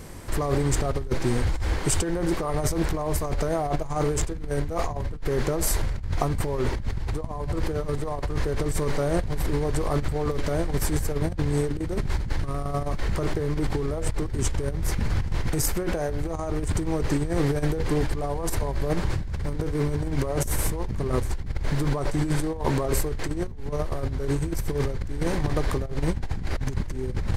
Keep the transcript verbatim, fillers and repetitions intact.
Flowering start हो जाती है। स्टैंडर्ड जो कार्नासन फ्लावर्स आता है are the harvested when the outer petals unfold. जो आउटर जो आउटर पेटल्स होता है वो जो अनफोल्ड होता है उसी समय nearly the perpendicular to stems. Spray type जो हार्वेस्टिंग होती है when the two flowers open and the remaining birds show colours. जो बाकी जो बर्ड्स होती है वह अंदर ही शो रहती है, मतलब कलर में दिखती है।